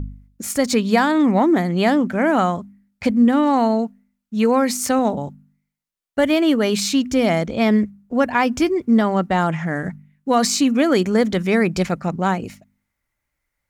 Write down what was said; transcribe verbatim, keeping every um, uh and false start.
such a young woman, young girl, could know your soul. But anyway, she did. And what I didn't know about her, well, she really lived a very difficult life.